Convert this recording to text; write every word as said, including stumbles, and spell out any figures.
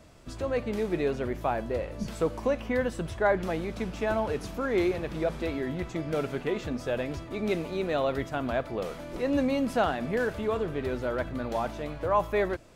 I'm still making new videos every five days. So click here to subscribe to my YouTube channel. It's free, and if you update your YouTube notification settings, you can get an email every time I upload. In the meantime, here are a few other videos I recommend watching. They're all favorite